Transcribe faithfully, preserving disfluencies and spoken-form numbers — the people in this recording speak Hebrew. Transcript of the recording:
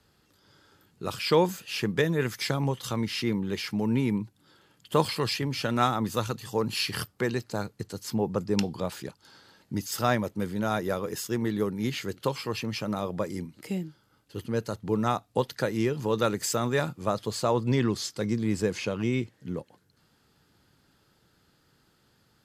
לחשוב שבין אלף תשע מאות חמישים ל-שמונים, תוך שלושים שנה המזרח התיכון שכפל את, את עצמו בדמוגרפיה. מצרים, את מבינה, היה עשרים מיליון איש, ותוך שלושים שנה ארבעים. כן. זאת אומרת, את בונה עוד קהיר ועוד אלכסנדריה, ואת עושה עוד נילוס. תגיד לי, זה אפשרי? לא.